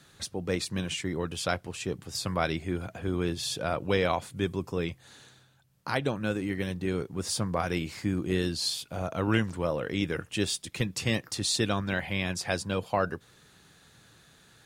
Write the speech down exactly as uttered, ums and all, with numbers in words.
gospel-based ministry or discipleship with somebody who who is uh, way off biblically. I don't know that you're going to do it with somebody who is uh, a room dweller either, just content to sit on their hands, has no heart.